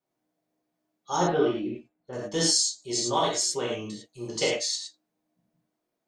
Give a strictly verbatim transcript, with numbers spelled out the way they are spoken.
I believe that this is not explained in the text.